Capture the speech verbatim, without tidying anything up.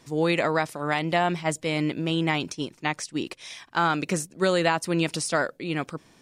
void a referendum has been May nineteenth, next week, um, because really that's when you have to start, you know, pre-